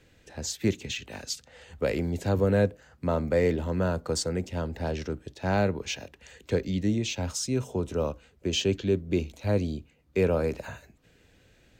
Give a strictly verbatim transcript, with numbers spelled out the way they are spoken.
تصویر کشیده است و این میتواند منبع الهام عکاسان کم تجربه تر باشد تا ایده شخصی خود را به شکل بهتری ارائه دهند.